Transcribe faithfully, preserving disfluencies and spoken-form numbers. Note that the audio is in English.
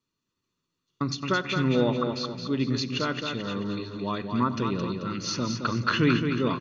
Construction workers building a structure with white material and some concrete block.